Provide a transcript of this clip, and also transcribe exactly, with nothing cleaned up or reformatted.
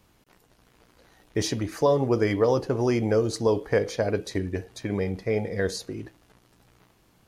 It should be flown with a relatively nose-low pitch attitude to maintain airspeed.